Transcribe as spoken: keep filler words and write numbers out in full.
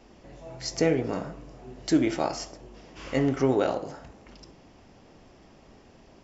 Sterimar Tubifast and Growell